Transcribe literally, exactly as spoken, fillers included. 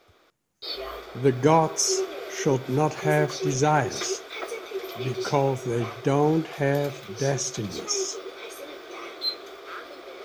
The gods should not have desires, because they don't have destinies.